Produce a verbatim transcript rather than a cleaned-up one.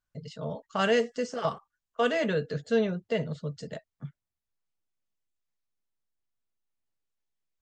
でしょ？カレーってさ、カレールーって普通に売ってんのそっちで？